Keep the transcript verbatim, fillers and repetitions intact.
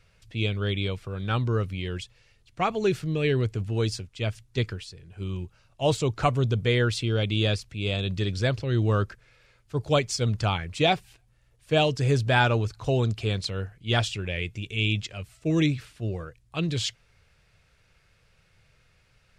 E S P N Radio for a number of years, is probably familiar with the voice of Jeff Dickerson, who also covered the Bears here at E S P N and did exemplary work for quite some time. Jeff fell to his battle with colon cancer yesterday at the age of forty-four. Undescribable.